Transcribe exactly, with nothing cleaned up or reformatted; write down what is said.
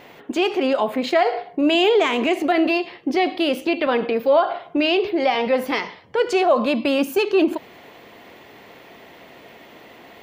जे three official main language बन गई, जबकि इसकी ट्वेंटी फोर मेन लैंग्वेज हैं। तो ये होगी बेसिक इन्फो